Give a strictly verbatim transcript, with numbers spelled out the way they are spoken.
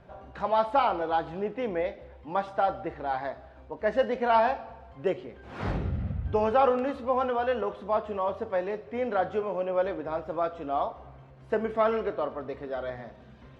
घमासान राजनीति में मचता दिख रहा है। वो कैसे दिख रहा है, देखिए। दो हज़ार उन्नीस में होने वाले लोकसभा चुनाव से पहले तीन राज्यों में होने वाले विधानसभा चुनाव सेमीफाइनल के तौर पर देखे जा रहे हैं।